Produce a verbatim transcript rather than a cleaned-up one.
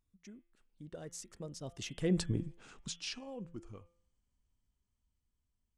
Duke, he died six months after she came to me, was charmed with her.